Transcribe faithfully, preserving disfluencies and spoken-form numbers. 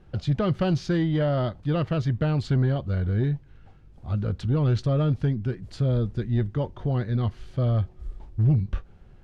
You don't fancy uh, you don't fancy bouncing me up there, do you? I, uh, to be honest, I don't think that uh, that you've got quite enough uh, whoomp